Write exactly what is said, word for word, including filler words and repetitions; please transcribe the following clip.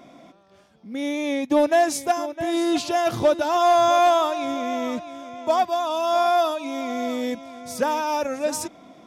میدونستم پیش خدایی بابایی سر رسید